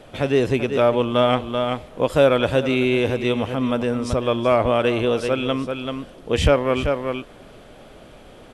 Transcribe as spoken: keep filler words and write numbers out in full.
حديث كتاب الله وخير الهدي هدي محمد صلى الله عليه وسلم وشر